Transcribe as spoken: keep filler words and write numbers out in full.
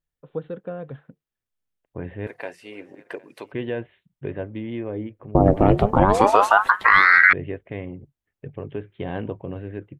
Fue cerca de acá. Puede ser casi, tú que ya has, pues, has vivido ahí, O como de pronto conoces esa. decías que de pronto esquiando, conoces ese tipo